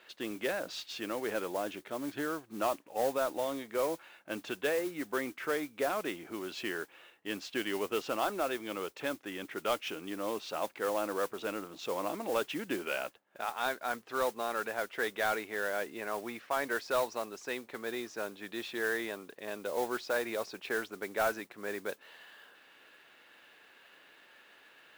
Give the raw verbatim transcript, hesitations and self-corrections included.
guests. You know, we had Elijah Cummings here not all that long ago, and today you bring Trey Gowdy, who is here in studio with us, and I'm not even going to attempt the introduction, you know, South Carolina representative and so on. I'm going to let you do that. Uh, I'm thrilled and honored to have Trey Gowdy here. Uh, you know, we find ourselves on the same committees on judiciary and, and uh, oversight. He also chairs the Benghazi committee, but